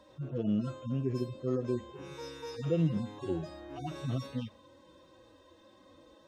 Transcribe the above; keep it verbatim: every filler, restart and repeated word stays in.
ಅದನ್ನು ಹಿಂದೆ ಹಿಡಿದುಕೊಳ್ಳಬೇಕು. ಅದನ್ನು ಬಿಟ್ಟು ಆತ್ಮಹತ್ಯೆ